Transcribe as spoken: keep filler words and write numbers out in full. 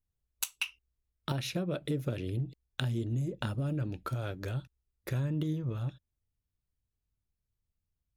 Ashaba Evelyn aine abaana mukaaga kandi Eva